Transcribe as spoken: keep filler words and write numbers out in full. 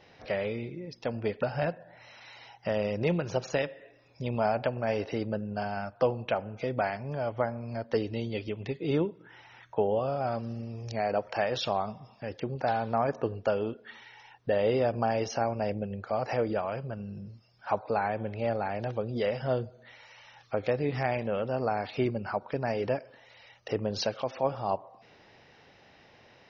kệ trong việc đó hết. À, nếu mình sắp xếp, nhưng mà ở trong này thì mình à, tôn trọng cái bản à, văn Tỳ Ni Nhật Dụng Thiết Yếu của um, Ngài Độc Thể soạn. À, chúng ta nói tuần tự để à, mai sau này mình có theo dõi, mình học lại, mình nghe lại nó vẫn dễ hơn. Và cái thứ hai nữa đó là khi mình học cái này đó thì mình sẽ có phối hợp